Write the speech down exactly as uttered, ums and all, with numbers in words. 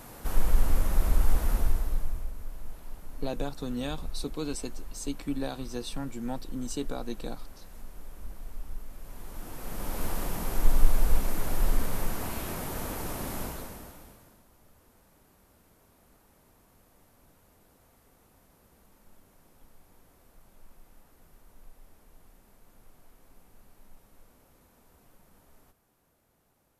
La Berthonnière s'oppose à cette sécularisation du monde initiée par Descartes.